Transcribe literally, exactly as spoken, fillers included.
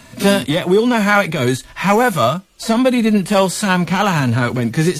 Uh, yeah, we all know how it goes. However, somebody didn't tell Sam Callahan how it went, because it's